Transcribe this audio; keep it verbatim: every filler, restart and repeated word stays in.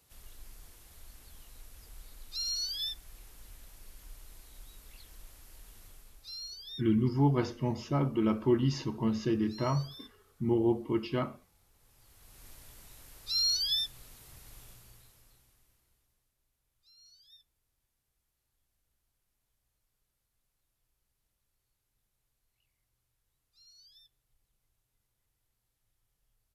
Le nouveau responsable de la police au Conseil d'État, Mauro Poggia,